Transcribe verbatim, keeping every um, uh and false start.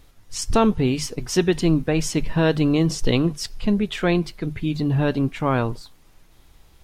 Stumpies exhibiting basic herding instincts can be trained to compete in herding trials.